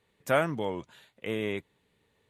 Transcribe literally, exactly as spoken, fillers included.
Turnbull e